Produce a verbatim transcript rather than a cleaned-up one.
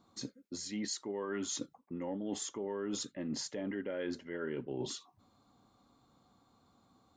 z-scores, normal scores, and standardized variables.